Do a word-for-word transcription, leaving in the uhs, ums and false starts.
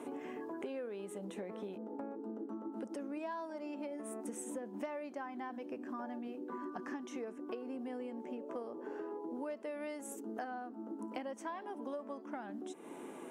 theories in Turkey. But the reality is, this is a very dynamic economy, a country of eighty million people, where there is, uh, at a time of global crunch,